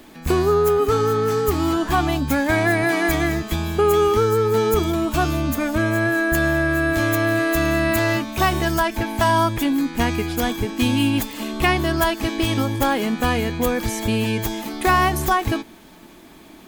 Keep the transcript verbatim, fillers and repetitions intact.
Ooh, hummingbird. Ooh, hummingbird. Kinda like a falcon, packaged like a bee. Kinda like a beetle flying by at warp speed. Drives like a